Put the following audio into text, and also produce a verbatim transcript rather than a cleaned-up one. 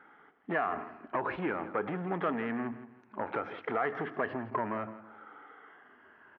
Ja, auch hier bei diesem Unternehmen, auf das ich gleich zu sprechen komme,